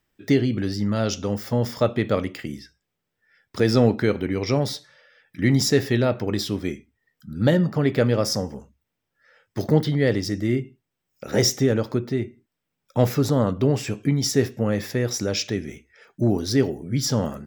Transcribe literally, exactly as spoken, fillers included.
terribles images d'enfants frappés par les crises. Présent au cœur de l'urgence, l'UNICEF est là pour les sauver, même quand les caméras s'en vont. Pour continuer à les aider, restez à leur côté, en faisant un don sur unicef point fr slash tv ou au zéro huit cent un